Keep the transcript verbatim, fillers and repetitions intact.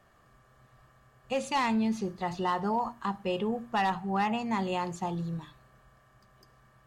Ese año se trasladó a Perú para jugar en Alianza Lima.